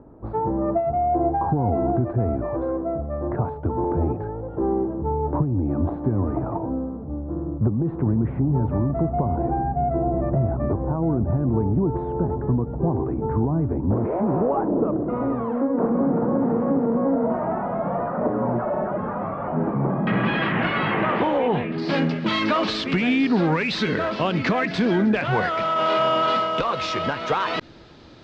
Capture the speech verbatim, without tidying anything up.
Chrome details, custom paint, premium stereo. The Mystery Machine has room for five, and the power and handling you expect from a quality driving machine. What the? Oh! Speed Racer on Cartoon Network. Dogs should not drive.